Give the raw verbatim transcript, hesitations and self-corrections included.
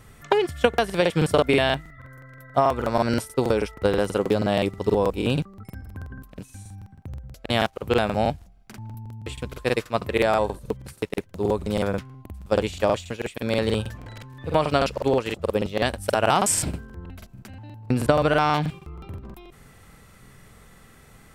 No więc przy okazji weźmy sobie... Dobra, mamy na stówę już tyle zrobionej podłogi. Więc nie ma problemu. Byśmy trochę tych materiałów z tej podłogi, nie wiem, dwadzieścia osiem, żebyśmy mieli. I można już odłożyć, to będzie zaraz. Więc dobra.